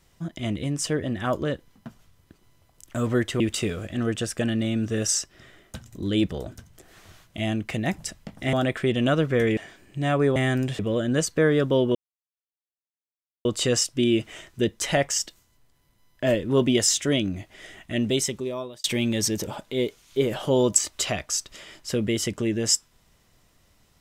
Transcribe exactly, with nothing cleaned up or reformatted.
and insert an outlet over to U two, and we're just going to name this label and connect. And we want to create another variable. Now we want label, and this variable will, will just be the text. Uh, it will be a string, and basically all a string is it it it holds text. So basically this